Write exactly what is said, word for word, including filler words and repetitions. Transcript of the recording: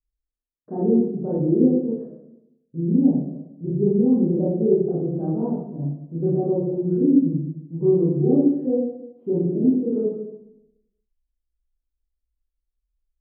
Колючий подлесок? Нет, где Моне доводилось обосноваться, загородную жизнь было больше, чем усиков